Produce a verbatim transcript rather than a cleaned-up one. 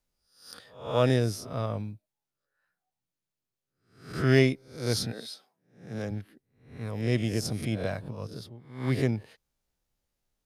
One is um, create listeners, and then you know maybe get some feedback about this. We can